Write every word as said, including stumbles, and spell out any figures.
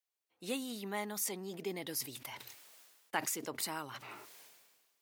Její jméno se nikdy nedozvíte. Tak si to přála.